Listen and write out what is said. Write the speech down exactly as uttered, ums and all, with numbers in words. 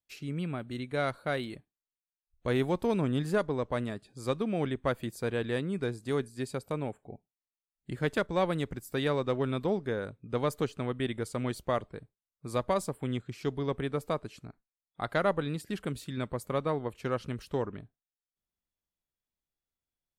мимо берега Ахайи. По его тону нельзя было понять, задумал ли Пафий царя Леонида сделать здесь остановку. И хотя плавание предстояло довольно долгое, до восточного берега самой Спарты, запасов у них еще было предостаточно, а корабль не слишком сильно пострадал во вчерашнем шторме.